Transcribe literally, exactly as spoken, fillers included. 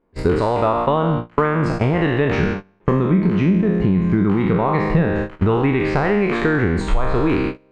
So it's all about fun, friends, and adventure. From the week of June fifteenth through the week of August tenth, they'll lead exciting excursions twice a week.